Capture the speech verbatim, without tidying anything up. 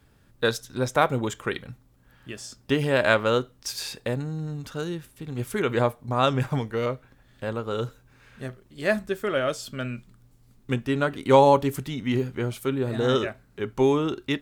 Lad os, lad os starte med Wes Craven. Yes. Det her er hvad? Anden, tredje film? Jeg føler, vi har haft meget med ham at gøre allerede. Ja, ja, det føler jeg også, men... Men det er nok... Jo, det er fordi, vi, vi har selvfølgelig har ja, lavet ja. både et